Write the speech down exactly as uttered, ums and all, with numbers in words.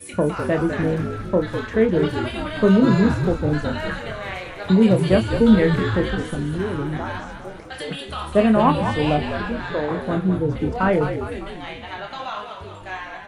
post that is named Post Traders for new useful things. We have just been there to purchase some really nice that an officer left to control when he was retired.